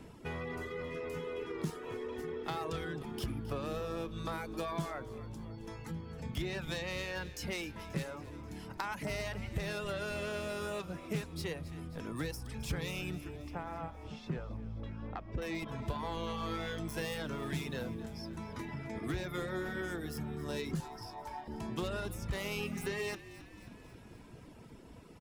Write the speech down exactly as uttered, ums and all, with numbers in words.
I learned to keep up my guard, give and take hell. I had a hell of a hip check and a wrist train for top shelf. I played in barns and arenas, rivers and lakes, blood stains that